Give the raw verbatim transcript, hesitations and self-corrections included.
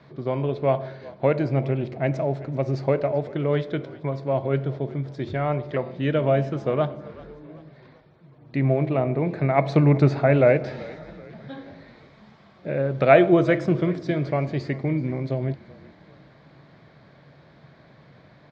Besonderes war, heute ist natürlich eins, auf, was ist heute aufgeleuchtet, was war heute vor fünfzig Jahren? Ich glaube, jeder weiß es, oder? Die Mondlandung, ein absolutes Highlight. Äh, drei Uhr sechsundfünfzig und zwanzig Sekunden unserer Mit